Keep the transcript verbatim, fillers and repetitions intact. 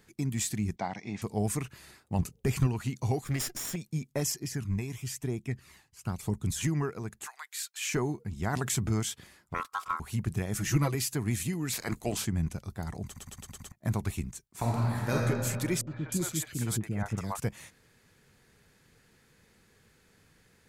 industrie het daar even over. Want technologie hoogmis C E S is er neergestreken. Staat voor Consumer Electronics Show, een jaarlijkse beurs waar technologiebedrijven, journalisten, reviewers en consumenten elkaar ontmoeten. En dat begint vandaag. Welke futuristische